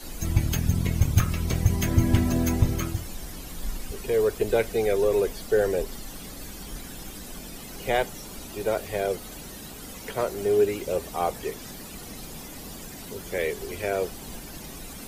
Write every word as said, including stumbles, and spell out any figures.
Okay, we're conducting a little experiment. Cats do not have continuity of objects. Okay, we have